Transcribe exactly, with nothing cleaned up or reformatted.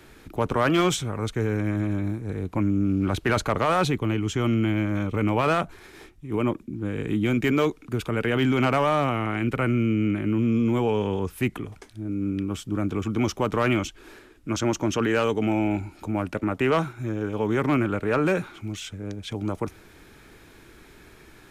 Cuatro años, la verdad es que eh, con las pilas cargadas y con la ilusión eh, renovada. Y bueno, eh, yo entiendo que Euskal Herria Bildu en Araba entra en, en un nuevo ciclo. En los, durante los últimos cuatro años nos hemos consolidado como, como alternativa eh, de gobierno en el Herrialde. Somos eh, segunda fuerza.